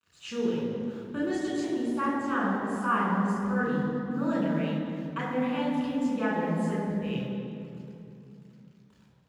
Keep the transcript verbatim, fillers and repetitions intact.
Truly. When Mister Timmy sat down at the side of Miss Purdy, millinery, and their hands came together in sympathy.